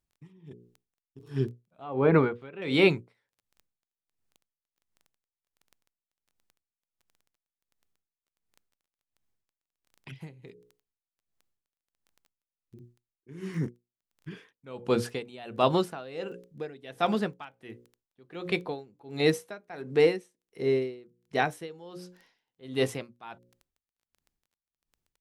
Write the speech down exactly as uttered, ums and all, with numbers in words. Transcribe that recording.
Ah, bueno, me fue re bien. No, pues genial. Vamos a ver. Bueno, ya estamos empate. Yo creo que con, con esta tal vez eh, ya hacemos el desempate.